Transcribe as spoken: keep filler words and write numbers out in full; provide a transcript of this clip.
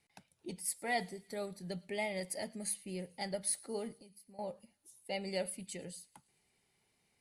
It spread throughout the planet's atmosphere and obscured its more familiar features.